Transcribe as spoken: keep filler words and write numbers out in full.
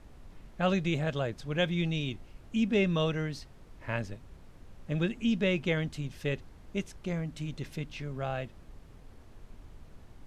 L E D headlights, whatever you need, eBay Motors has it. And with eBay Guaranteed Fit, it's guaranteed to fit your ride